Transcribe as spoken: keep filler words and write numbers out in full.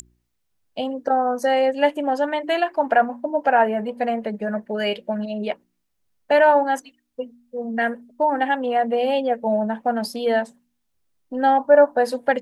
Entonces, lastimosamente las compramos como para días diferentes. Yo no pude ir con ella, pero aún así fui con una- con unas amigas de ella, con unas conocidas. No, pero fue súper